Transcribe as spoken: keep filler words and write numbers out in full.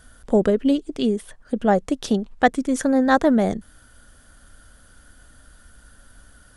"Probably it is," replied the king, "but it is on another man."